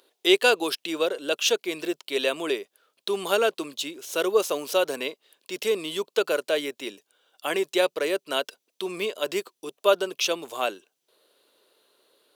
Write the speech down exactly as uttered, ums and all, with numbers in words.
एका गोष्टीवर लक्ष केंद्रित केल्यामुळे तुम्हाला तुमची सर्व संसाधने तिथे नियुक्त करता येतील आणि त्या प्रयत्नात तुम्ही अधिक उत्पादनक्षम व्हाल.